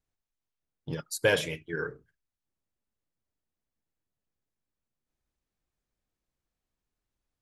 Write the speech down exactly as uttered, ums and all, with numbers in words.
you know, especially in Europe.